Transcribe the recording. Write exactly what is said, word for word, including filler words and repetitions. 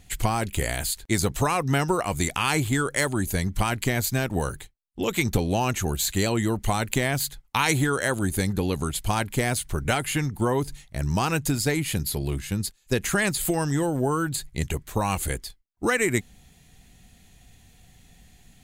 Podcast is a proud member of the I Hear Everything Podcast Network. Looking to launch or scale your podcast? I Hear Everything delivers podcast production, growth, and monetization solutions that transform your words into profit. Ready to